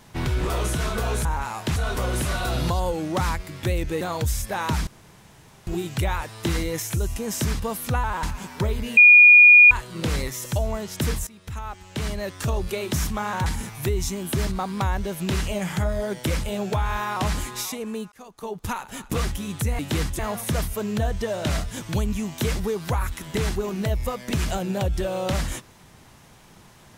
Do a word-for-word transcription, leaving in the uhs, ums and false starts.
Mo rock, baby, don't stop. We got this, looking super fly. Radiant hotness, orange Tootsie Pop in a Colgate smile. Visions in my mind of me and her getting wild. Shimmy, Cocoa Pop, boogie down. You down, fluff another. When you get with rock, there will never be another.